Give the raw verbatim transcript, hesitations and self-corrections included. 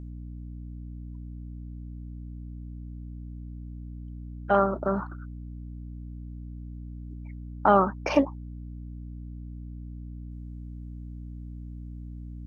Ờ, ờ. Ờ, thế là